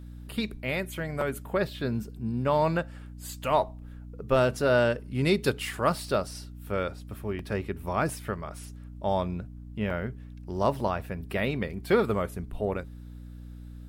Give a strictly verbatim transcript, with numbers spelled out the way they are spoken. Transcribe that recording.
keep answering those questions non-stop. But uh, you need to trust us first before you take advice from us on, you know, love life and gaming. Two of the most important